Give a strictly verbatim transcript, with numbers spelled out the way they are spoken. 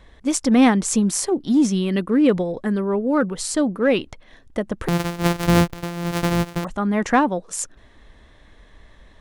This demand seemed so easy and agreeable, and the reward was so great, that the prince on their travels.